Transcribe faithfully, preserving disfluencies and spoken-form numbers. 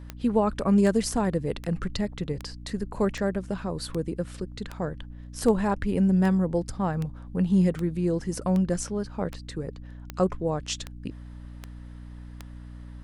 He walked on the other side of it and protected it, to the courtyard of the house where the afflicted heart, so happy in the memorable time when he had revealed his own desolate heart to it, outwatched the